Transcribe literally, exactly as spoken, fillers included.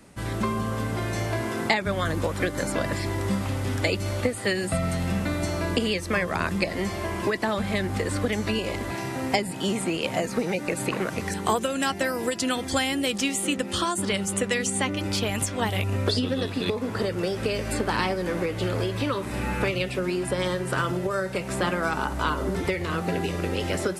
ever want to go through this with. Like, this is, he is my rock, and without him, this wouldn't be as easy as we make it seem like. Although not their original plan, they do see the positives to their second chance wedding. Even the people who couldn't make it to the island originally, you know, financial reasons, um, work, et cetera, um, they're now going to be able to make it. So it's